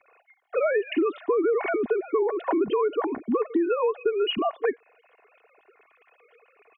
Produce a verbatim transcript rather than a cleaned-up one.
Drei Schlussfolgerungen sind von unserer Bedeutung, was diese ausländischen Aspekte